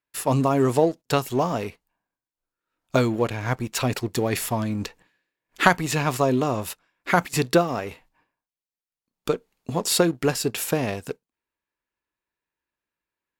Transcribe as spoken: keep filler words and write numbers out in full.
on thy revolt doth lie. Oh, what a happy title do I find! Happy to have thy love, happy to die! But what so blessed fair that